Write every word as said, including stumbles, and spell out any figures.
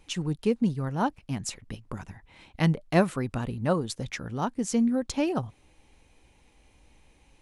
"You would give me your luck," answered Big Brother, "and everybody knows that your luck is in your tail."